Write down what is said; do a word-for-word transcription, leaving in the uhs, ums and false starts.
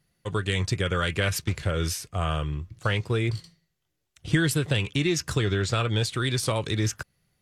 We're getting together, I guess, because, um, frankly, here's the thing. It is clear. There's not a mystery to solve. It is clear